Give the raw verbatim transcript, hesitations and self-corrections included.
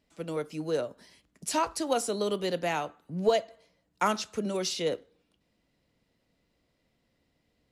entrepreneur, if you will. Talk to us a little bit about what entrepreneurship